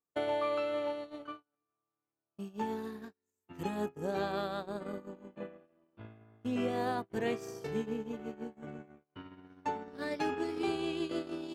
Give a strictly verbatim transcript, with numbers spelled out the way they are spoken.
Я страдал, я просил о любви,